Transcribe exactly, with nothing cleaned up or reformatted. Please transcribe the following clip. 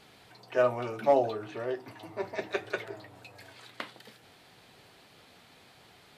Got him with his molars, right?